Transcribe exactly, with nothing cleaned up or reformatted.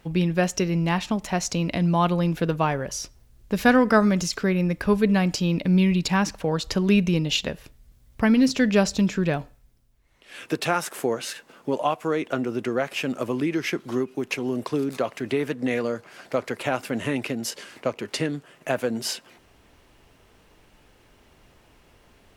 will be invested in national testing and modeling for the virus. The federal government is creating the COVID nineteen Immunity Task Force to lead the initiative. Prime Minister Justin Trudeau. The task force will operate under the direction of a leadership group which will include Doctor David Naylor, Doctor Catherine Hankins, Doctor Tim Evans,